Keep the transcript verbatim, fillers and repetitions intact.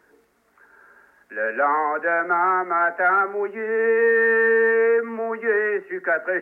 Le lendemain matin mouillé, mouillé sur quatre